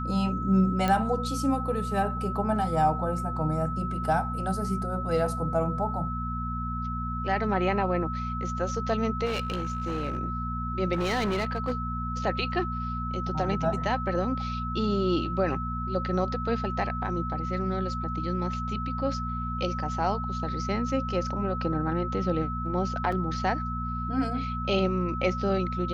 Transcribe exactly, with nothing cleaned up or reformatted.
Y mm, me da muchísima curiosidad qué comen allá o cuál es la comida típica. Y no sé si tú me pudieras contar un poco. Claro, Mariana, bueno, estás totalmente, este, bienvenida a venir acá a Costa Rica, eh, Ah, totalmente gracias. invitada, perdón. Y bueno, lo que no te puede faltar, a mi parecer, uno de los platillos más típicos, el casado costarricense, que es como lo que normalmente solemos almorzar. Ujú. Em, esto incluye